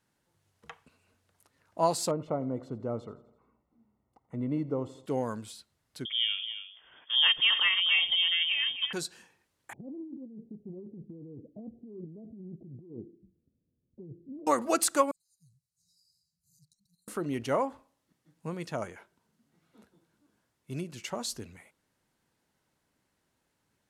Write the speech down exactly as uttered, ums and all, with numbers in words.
All sunshine makes a desert, and you need those storms to. Because having situations where there's absolutely nothing you can do. Lord, what's going on from you, Joe? Let me tell you. You need to trust in me.